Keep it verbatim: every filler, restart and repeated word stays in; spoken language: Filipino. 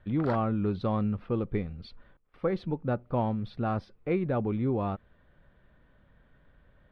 W R Luzon, Philippines. Facebook dot com slash A W R